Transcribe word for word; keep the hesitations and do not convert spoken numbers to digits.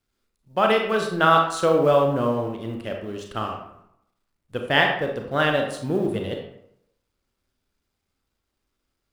But it was not so well known in Kepler's time. The fact that the planets move in it